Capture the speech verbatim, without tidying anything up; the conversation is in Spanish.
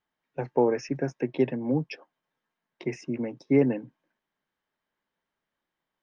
las pobrecitas te quieren mucho, que si me quieren.